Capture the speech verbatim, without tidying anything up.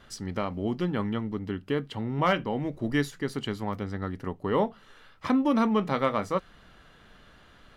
모든 영령분들께 정말 너무 고개 숙여서 죄송하다는 생각이 들었고요. 한 분 한 분 다가가서